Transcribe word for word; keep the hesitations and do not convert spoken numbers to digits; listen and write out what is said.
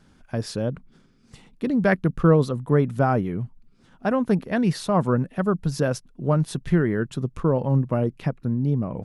I said. Getting back to pearls of great value, I don't think any sovereign ever possessed one superior to the pearl owned by Captain Nemo.